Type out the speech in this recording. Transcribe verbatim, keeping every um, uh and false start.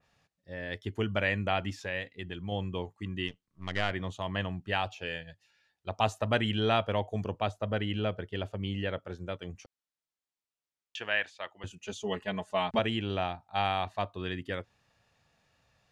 eh, che quel brand ha di sé e del mondo. Quindi magari, non so, a me non piace la pasta Barilla, però compro pasta Barilla perché la famiglia è rappresentata in un certo viceversa, come è successo qualche anno fa. Barilla ha fatto delle dichiarazioni